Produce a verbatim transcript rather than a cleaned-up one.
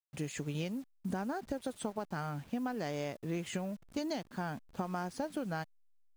주슈인 다나 텝서 속바탕 히말라야 리숑 테네칸 토마 산주나